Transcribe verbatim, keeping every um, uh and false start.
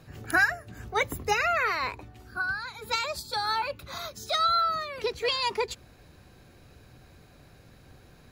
Huh? What's that? Huh? Is that a shark? Shark! Katrina, Katrina.